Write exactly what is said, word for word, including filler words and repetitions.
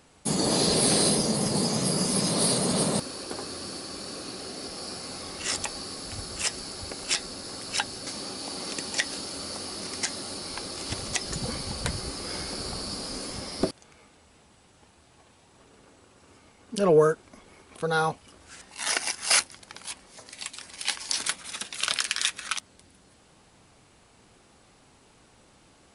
It'll work for now.